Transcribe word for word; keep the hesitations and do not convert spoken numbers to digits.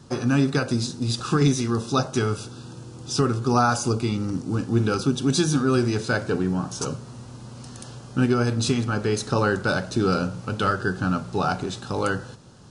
And now you've got these these crazy reflective sort of glass-looking wi windows, which which isn't really the effect that we want. So I'm going to go ahead and change my base color back to a, a darker kind of blackish color.